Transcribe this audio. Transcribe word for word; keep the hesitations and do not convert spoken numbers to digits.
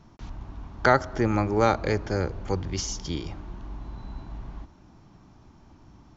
как ты могла это подвести